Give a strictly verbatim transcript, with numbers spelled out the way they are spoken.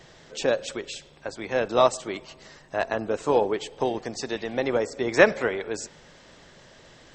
church which, as we heard last week uh, and before, which Paul considered in many ways to be exemplary. It was